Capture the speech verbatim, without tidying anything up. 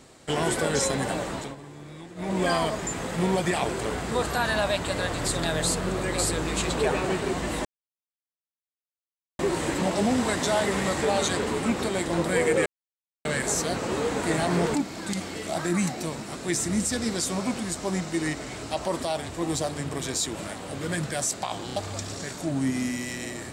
La nostra cristianità, nulla, nulla di altro. Portare la vecchia tradizione verso il futuro, questo noi cerchiamo. Comunque già in una classe tutte le congreghe diverse che hanno tutti aderito a queste iniziative e sono tutti disponibili a portare il proprio santo in processione, ovviamente a spalla, per cui